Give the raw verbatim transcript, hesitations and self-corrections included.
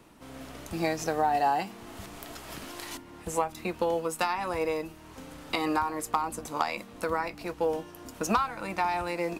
Here's the right eye. His left pupil was dilated and non-responsive to light. The right pupil was moderately dilated